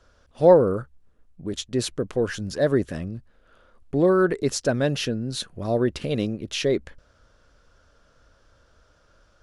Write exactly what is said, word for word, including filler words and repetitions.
Horror, which disproportions everything, blurred its dimensions while retaining its shape.